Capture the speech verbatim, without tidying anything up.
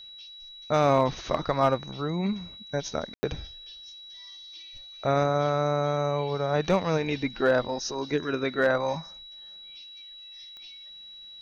Oh fuck, I'm out of room. That's not good. Uh, what, I don't really need the gravel, so we'll get rid of the gravel.